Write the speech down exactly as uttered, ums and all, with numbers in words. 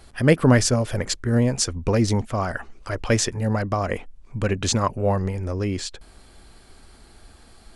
I make for myself an experience of blazing fire. I place it near my body, but it does not warm me in the least.